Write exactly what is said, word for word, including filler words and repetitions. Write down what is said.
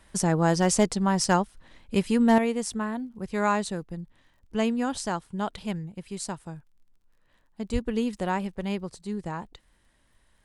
As I was, I said to myself, if you marry this man with your eyes open, blame yourself, not him, if you suffer. I do believe that I have been able to do that.